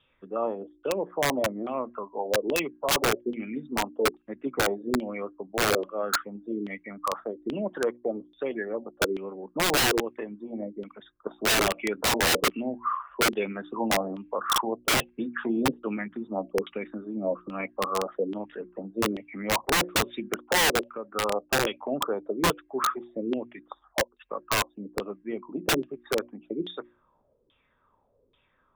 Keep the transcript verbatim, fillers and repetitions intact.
Telefoniem, jā, tā kā var lejuplādēt viņu un izmantot ne tikai ziņojot par bojā gājušiem dzīvniekiem, kā šeit notriektiem ceļa, jā, bet arī varbūt novērotiem dzīvniekiem, kas, kas vairāk iet dalā, bet, nu, šodien mēs runājam par šo te šī instrumentu izmantošu, teiksim, ziņošanai par šiem notriektiem dzīvniekiem, jo priekšrocība ir tāda, kad tā ir konkrēta vieta, kur šis ir noticis, faktiski tā tāds, viņu tātad viegli identificēt, viņš ir izsaka.